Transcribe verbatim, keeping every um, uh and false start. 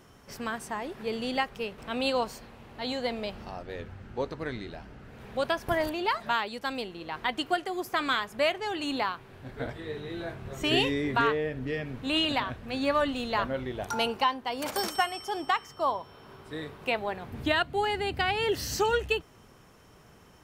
¿Es más hay? ¿Y el lila qué? Amigos, ayúdenme. A ver, voto por el lila. ¿Votas por el lila? Va, yo también lila. ¿A ti cuál te gusta más, verde o lila? Lila. ¿Sí? Sí, va. Bien, bien. Lila, me llevo el lila. No, el lila. Me encanta. ¿Y estos están hechos en Taxco? Sí. Qué bueno. Ya puede caer el sol que...